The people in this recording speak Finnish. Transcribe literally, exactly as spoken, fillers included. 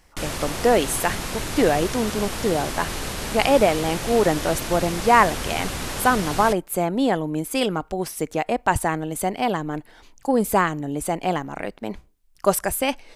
että on töissä, mutta työ ei tuntunut työltä. Ja edelleen kuudentoista vuoden jälkeen Sanna valitsee mieluummin silmäpussit ja epäsäännöllisen elämän kuin säännöllisen elämänrytmin. Koska se,